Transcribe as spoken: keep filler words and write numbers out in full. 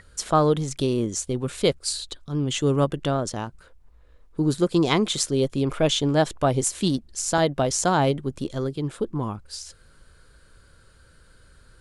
followed his gaze. They were fixed on Monsieur Robert Darzac, who was looking anxiously at the impression left by his feet side by side with the elegant footmarks.